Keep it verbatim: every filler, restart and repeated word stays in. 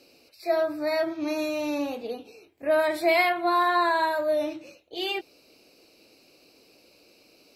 Щоб ви в мирі проживали і